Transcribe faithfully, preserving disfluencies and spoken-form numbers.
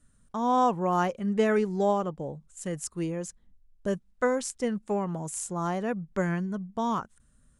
"All right, and very laudable," said Squeers. "But first and foremost, Slider, burn the box."